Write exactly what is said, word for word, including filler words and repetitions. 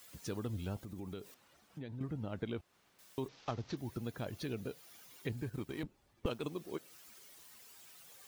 കച്ചവടമില്ലാത്തതുകൊണ്ട് ഞങ്ങളുടെ നാട്ടിലെ അടച്ചുപൂട്ടുന്ന കാഴ്ച കണ്ട് എൻ്റെ ഹൃദയം തകർന്നു പോയി.